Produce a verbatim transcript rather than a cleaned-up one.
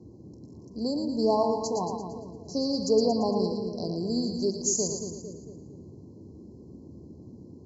Lim Biao Chuan, K. Jayamani, and Lee Gek Sing.